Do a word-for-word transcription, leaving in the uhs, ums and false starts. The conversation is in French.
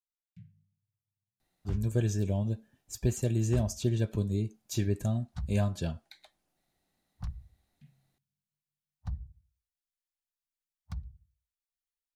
De Nouvelle-Zélande, spécialisé en style japonais, tibétain et indien.